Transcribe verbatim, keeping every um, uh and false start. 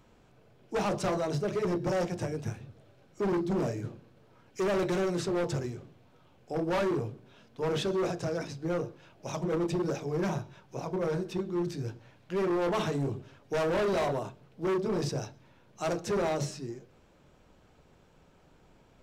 waxaad saadaalis dalka inay balaaya ka taagan tahay inuu duwaayo ilaa la garanayno isagoo taliyo oo waayo doorashadii waxay taagan xisbiyada waxaa ku dhawantay madaxweynaha waxaa ku dhawantay tii guurtida qeyr looma hayo waa loo yaabaa way dunaysaa aragtidaasi